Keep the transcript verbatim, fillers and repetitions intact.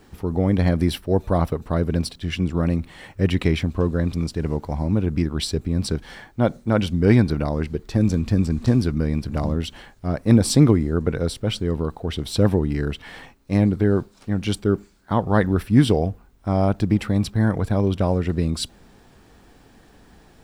If we're going to have these for-profit private institutions running education programs in the state of Oklahoma, to be the recipients of not, not just millions of dollars, but tens and tens and tens of millions of dollars uh, in a single year, but especially over a course of several years. And their, you know, just their outright refusal uh, to be transparent with how those dollars are being spent.